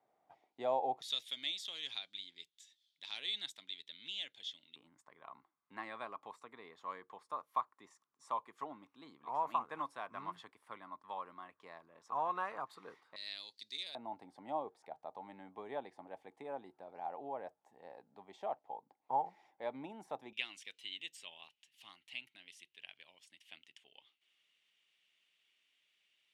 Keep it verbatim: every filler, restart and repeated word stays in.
Ja, och så att för mig så har det här blivit, det här har ju nästan blivit en mer personlig Instagram. När jag väl har postat grejer så har jag ju postat faktiskt saker från mitt liv. Liksom. Ja, inte något så här där mm. man försöker följa något varumärke eller så. Ja, där, nej, liksom. Absolut. Eh, och det är någonting som jag har uppskattat. Om vi nu börjar liksom reflektera lite över det här året eh, då vi kört podd. Ja. Och jag minns att vi ganska tidigt sa att fan, tänk när vi sitter där vid avsnitt femtiotvå.